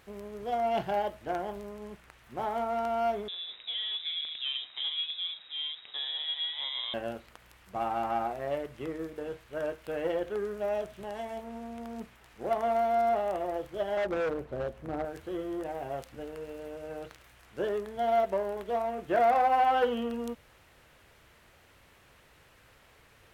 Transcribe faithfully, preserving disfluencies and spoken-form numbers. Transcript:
Zahadan my by Judas the traitorous man was ever such mercy as this. The rebels are joying